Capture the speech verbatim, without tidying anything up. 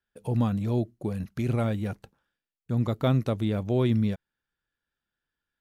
oman joukkueen Pirajat, jonka kantavia voimia